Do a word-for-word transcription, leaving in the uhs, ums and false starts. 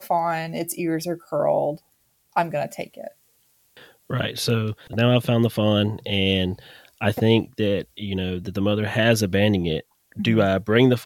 fawn, its ears are curled. I'm going to take it. Right. So now I've found the fawn, and I think that, you know, that the mother has abandoned it. Do I bring the